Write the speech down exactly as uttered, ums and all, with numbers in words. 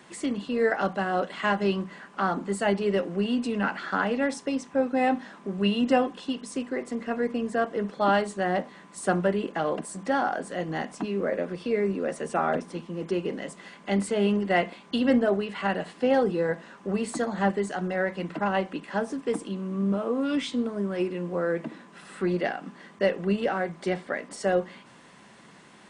in here about having um, this idea that we do not hide our space program, we don't keep secrets and cover things up, implies that somebody else does, and that's you right over here. U S S R is taking a dig in this and saying that even though we've had a failure, we still have this American pride because of this emotionally laden word, freedom, that we are different. So